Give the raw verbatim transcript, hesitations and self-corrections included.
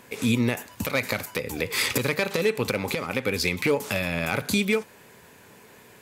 in tre cartelle. Le tre cartelle potremmo chiamarle per esempio eh, archivio,